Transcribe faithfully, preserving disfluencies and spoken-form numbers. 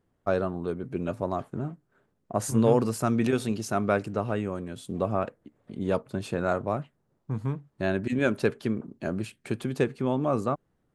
Hayran oluyor birbirine falan filan. Hı Aslında hı. orada sen biliyorsun ki sen belki daha iyi oynuyorsun. Daha iyi yaptığın şeyler var. Hı hı. Yani bilmiyorum tepkim yani bir, kötü bir tepkim olmazdı